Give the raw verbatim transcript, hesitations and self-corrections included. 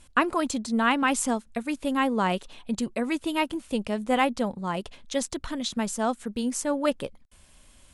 I'm going to deny myself everything I like and do everything I can think of that I don't like just to punish myself for being so wicked.